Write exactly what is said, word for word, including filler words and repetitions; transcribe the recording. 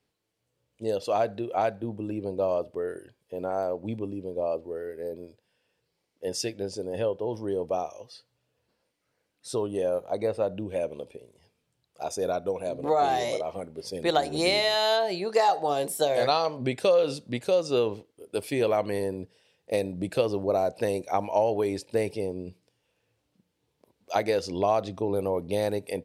Yeah, so I do I do believe in God's word, and I we believe in God's word, and and sickness and in health, those real vows. So yeah, I guess I do have an opinion. I said I don't have an right. opinion, but I one hundred percent be like, yeah, you got one, sir. And I'm because because of the field I'm in, and because of what I think, I'm always thinking, I guess, logical and organic and